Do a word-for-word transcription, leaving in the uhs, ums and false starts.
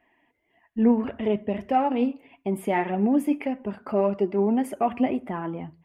Lur repertori ensiara musica per chor da dunnas ord la Italia.